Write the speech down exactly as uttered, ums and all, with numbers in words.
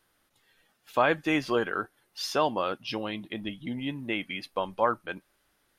Five days later, "Selma" joined in the Union Navy's bombardment.